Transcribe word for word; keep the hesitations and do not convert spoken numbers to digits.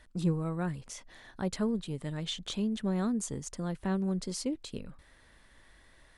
You were right. I told you that I should change my answers till I found one to suit you.